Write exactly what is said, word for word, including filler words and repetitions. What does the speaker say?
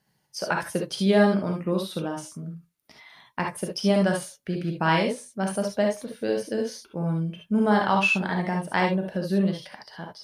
zu akzeptieren und loszulassen. Akzeptieren, dass Baby weiß, was das Beste für es ist und nun mal auch schon eine ganz eigene Persönlichkeit hat.